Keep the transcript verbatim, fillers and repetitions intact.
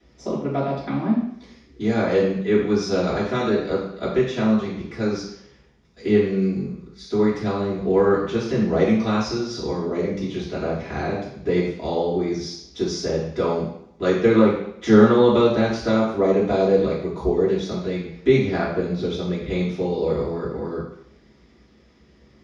Just a little bit about that timeline? Yeah, and it was, uh, I found it a a bit challenging because in storytelling or just in writing classes or writing teachers that I've had, they've always just said, "Don't" like, they're like, "Journal about that stuff, write about it, like, record if something big happens or something painful or or or"